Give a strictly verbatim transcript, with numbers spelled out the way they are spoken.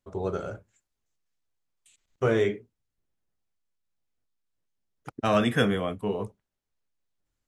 多的，会哦，你可能没玩过。